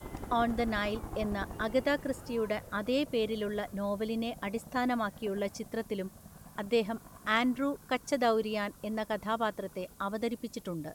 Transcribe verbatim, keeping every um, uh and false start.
On the Nile എന്ന Agatha ക്രിസ്റ്റിയുടെ അതേ പേരിലുള്ള നോവലിനെ അടിസ്ഥാനമാക്കിയുള്ള ചിത്രത്തിലും അദ്ദേഹം ആൻഡ്രൂ കച്ചദൗരിയാൻ എന്ന കഥാപാത്രത്തെ അവതരിപ്പിച്ചിട്ടുണ്ട്.